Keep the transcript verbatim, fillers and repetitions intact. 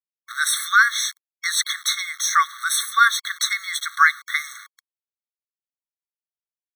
This flesh is continued struggle. This flesh continues to bring pain.